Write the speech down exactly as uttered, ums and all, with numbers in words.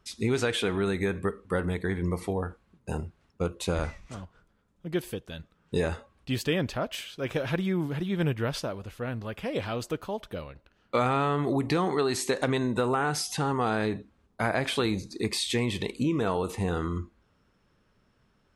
He was actually a really good bread maker even before then. But uh, oh, a good fit then. Yeah. Do you stay in touch? Like, how do you how do you even address that with a friend? Like, hey, how's the cult going? Um, we don't really stay. I mean, the last time I I actually exchanged an email with him